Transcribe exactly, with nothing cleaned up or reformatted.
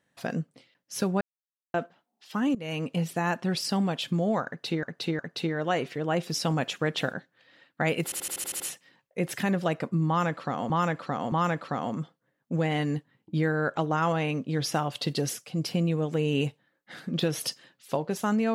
often. So what you end up finding is that there's so much more to your to your to your life. Your life is so much richer, right? It's it's, it's kind of like monochrome, monochrome, monochrome when you're allowing yourself to just continually just focus on the